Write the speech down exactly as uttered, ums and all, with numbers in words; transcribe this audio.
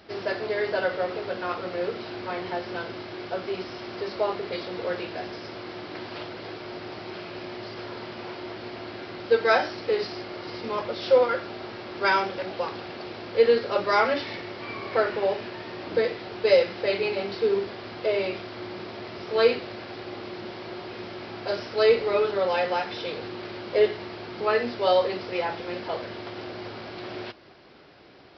In secondaries that are broken but not removed, mine has none of these disqualifications or defects. The breast is small, short, round, and plump. It is a brownish purple bib fading into a slate, a slate rose or lilac shade. It blends well into the abdomen color.